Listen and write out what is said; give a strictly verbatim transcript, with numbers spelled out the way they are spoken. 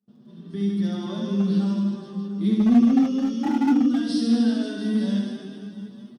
بك وانحر إن شانئك